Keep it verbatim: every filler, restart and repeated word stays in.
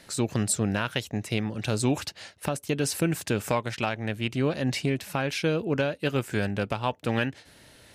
Suchen zu Nachrichtenthemen untersucht. Fast jedes fünfte vorgeschlagene Video enthielt falsche oder irreführende Behauptungen.